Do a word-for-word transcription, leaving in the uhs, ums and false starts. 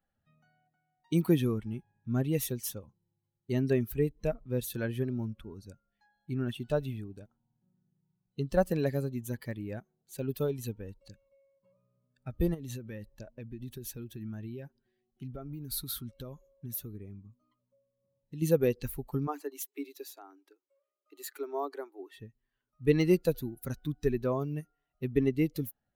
In quei giorni Maria si alzò e andò in fretta verso la regione montuosa, in una città di Giuda. Entrata nella casa di Zaccaria, salutò Elisabetta. Appena Elisabetta ebbe udito il saluto di Maria, il bambino sussultò nel suo grembo. Elisabetta fu colmata di Spirito Santo ed esclamò a gran voce: «Benedetta tu fra tutte le donne e benedetto il